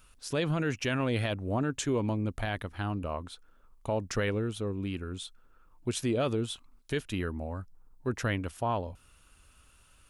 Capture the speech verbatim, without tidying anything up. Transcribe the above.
Slave hunters generally had one or two among the pack of hound dogs, called trailers or leaders, which the others, fifty or more, were trained to follow.